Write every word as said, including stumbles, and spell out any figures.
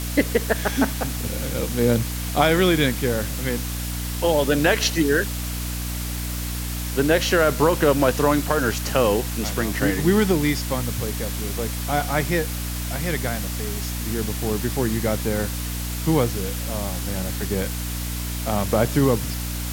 Oh, man. I really didn't care. I mean... Oh, the next year... The next year I broke up my throwing partner's toe in spring training. We, we were the least fun to play catch with. Like, I, I hit I hit a guy in the face the year before, before you got there. Who was it? Oh, man, I forget. Uh, but I threw a